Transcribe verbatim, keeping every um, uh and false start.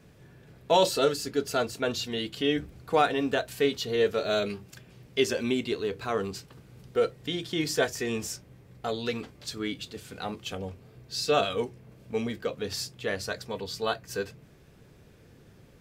Also, this is a good time to mention the E Q. Quite an in-depth feature here that um, isn't immediately apparent, but the E Q settings are linked to each different amp channel. So when we've got this J S X model selected,